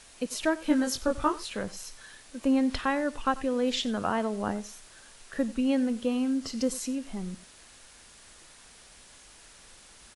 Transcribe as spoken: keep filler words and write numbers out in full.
It struck him as preposterous that the entire population of Edelweiss could be in the game to deceive him.